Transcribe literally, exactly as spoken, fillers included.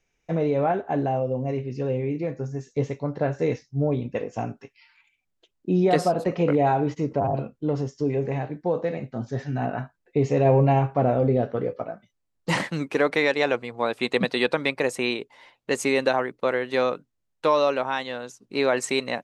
medieval al lado de un edificio de vidrio, entonces ese contraste es muy interesante. Y Es aparte súper. quería visitar los estudios de Harry Potter, entonces nada, esa era una parada obligatoria para mí. Creo que haría lo mismo, definitivamente. Yo también crecí, crecí viendo Harry Potter. Yo todos los años iba al cine